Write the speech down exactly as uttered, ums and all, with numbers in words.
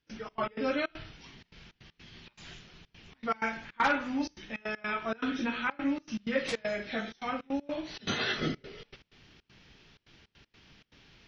آیه داره و هر روز آدم میتونه هر روز یک کپیتال رو